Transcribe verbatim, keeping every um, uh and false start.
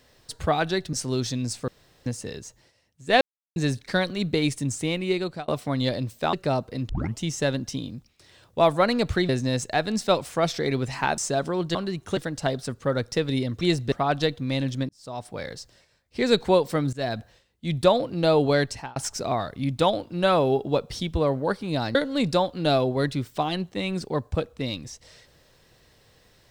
project solutions for businesses. Zeb is currently based in San Diego, California, and founded up in twenty seventeen. While running a previous business, Evans felt frustrated with having several different types of productivity and previous project management softwares. Here's a quote from Zeb. You don't know where tasks are. You don't know what people are working on. You certainly don't know where to find things or put things.